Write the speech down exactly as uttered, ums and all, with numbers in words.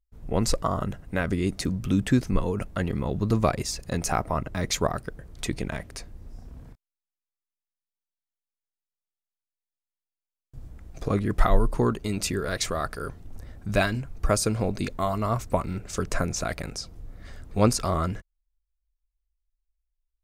Once on, navigate to Bluetooth mode on your mobile device and tap on X-Rocker to connect. Plug your power cord into your X-Rocker. Then, press and hold the on-off button for ten seconds. Once on,